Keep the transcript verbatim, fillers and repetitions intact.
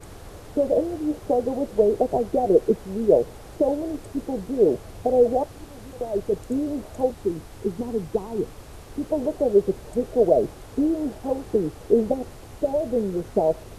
So if any of you struggle with weight, like I get it, it's real. So many people do. But I want you to realize that being healthy is not a diet. People look at it as a takeaway. Being healthy is not starving yourself.